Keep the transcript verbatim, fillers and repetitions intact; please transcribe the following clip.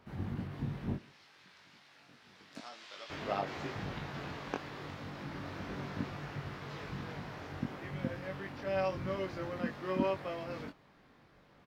Every child knows that when I grow up, I'll have a